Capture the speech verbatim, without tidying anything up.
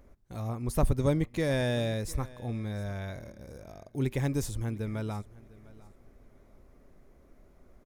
Ja, Mustafa, det var mycket eh, snack om eh, olika händelser som hände mellan